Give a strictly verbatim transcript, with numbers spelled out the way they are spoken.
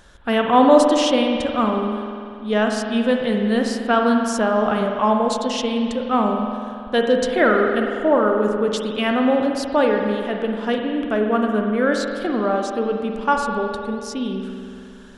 I am almost ashamed to own, yes, even in this felon cell I am almost ashamed to own, that the terror and horror with which the animal inspired me had been heightened by one of the merest chimeras it would be possible to conceive.